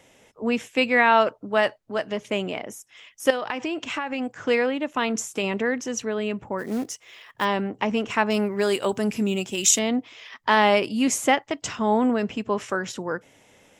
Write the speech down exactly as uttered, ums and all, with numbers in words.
we figure out what, what the thing is. So I think having clearly defined standards is really important. Um, I think having really open communication, uh, you set the tone when people first work